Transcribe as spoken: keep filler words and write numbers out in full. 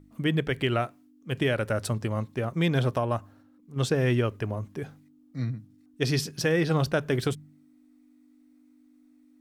Winnipegillä me tiedetään, että se on timanttia. Minnesotalla, no se ei ole timanttia. Mm-hmm. Ja siis se ei sano sitä, etteikö se olisi